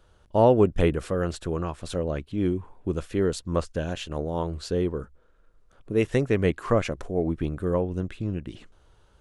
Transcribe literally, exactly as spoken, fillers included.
All would pay deference to an officer like you, with a fierce mustache and a long saber. But they think they may crush a poor weeping girl with impunity.